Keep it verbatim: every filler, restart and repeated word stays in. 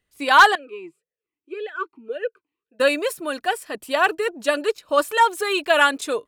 سیال انگیز ییٚلہ اکھ ملک دویمس ملکس ہتھیار دتھ جنگٕچ حوصلہٕ افضٲیی کران چھ۔